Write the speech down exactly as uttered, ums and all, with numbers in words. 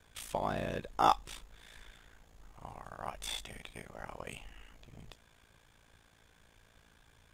fired up. Alright, where are we?